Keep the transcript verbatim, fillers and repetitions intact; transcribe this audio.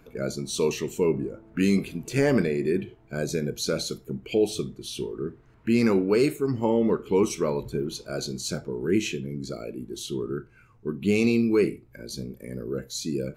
as in social phobia, being contaminated, as in obsessive compulsive disorder, being away from home or close relatives, as in separation anxiety disorder, or gaining weight, as in anorexia